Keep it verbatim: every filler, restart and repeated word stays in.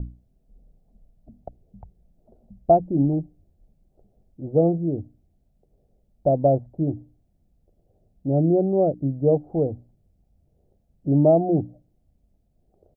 Paquinou, Janvier, Tabaski, Nyamienwa Ijofwe, Imamu,